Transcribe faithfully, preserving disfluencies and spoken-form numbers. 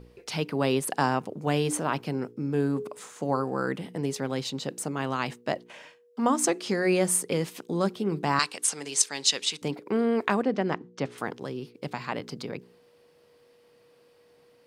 takeaways of ways that I can move forward in these relationships in my life. But I'm also curious if looking back at some of these friendships, you think, mm, I would have done that differently if I had it to do again.